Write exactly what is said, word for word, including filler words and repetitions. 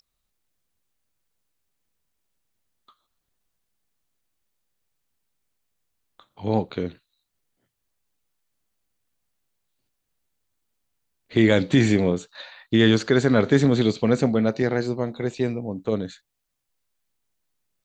Oh, ok. Gigantísimos. Y ellos crecen hartísimos. Si los pones en buena tierra, ellos van creciendo montones.